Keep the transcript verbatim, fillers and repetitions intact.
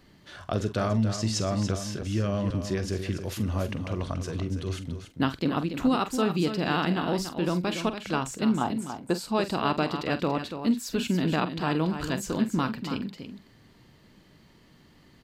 Also da muss ich sagen, dass wir sehr, sehr viel Offenheit und Toleranz erleben durften. Nach dem Abitur absolvierte er eine Ausbildung bei Schottglas in Mainz. Bis heute arbeitet er dort, inzwischen in der Abteilung Presse und Marketing.